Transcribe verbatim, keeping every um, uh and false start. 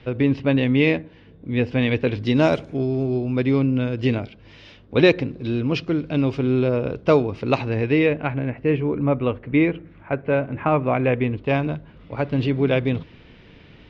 بين ثمانمائة إلى ثمانمائة ألف دينار ومليون دينار. ولكن المشكل أنه في التو في اللحظة هذه احنا نحتاجوا المبلغ كبير حتى نحافظوا على اللاعبين بتاعنا وحتى نجيبوا لاعبين.